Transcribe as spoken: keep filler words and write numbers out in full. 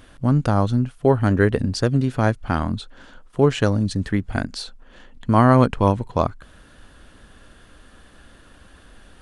one thousand four hundred seventy-five pounds, four shillings and three pence. Tomorrow at twelve o'clock.